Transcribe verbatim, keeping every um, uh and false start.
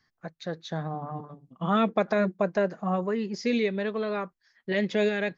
अच्छा अच्छा, हाँ हाँ हाँ, पता पता, हाँ वही, इसीलिए मेरे को लगा आप लंच वगैरह